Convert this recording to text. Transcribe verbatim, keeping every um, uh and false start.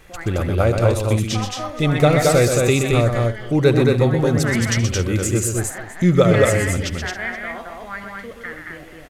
will am Lighthouse Beach, dem Gulfside State Park oder dem Bonbons Beach unterwegs ist, überall sieht man